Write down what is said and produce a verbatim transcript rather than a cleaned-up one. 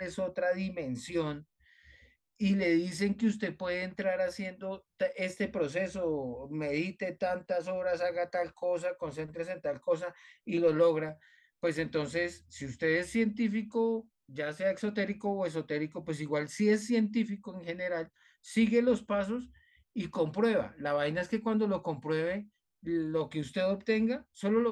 es otra dimensión y le dicen que usted puede entrar haciendo este proceso, medite tantas horas, haga tal cosa, concéntrese en tal cosa y lo logra, pues entonces, si usted es científico, ya sea exotérico o esotérico, pues igual si es científico en general, sigue los pasos y comprueba. La vaina es que cuando lo compruebe, lo que usted obtenga, solo lo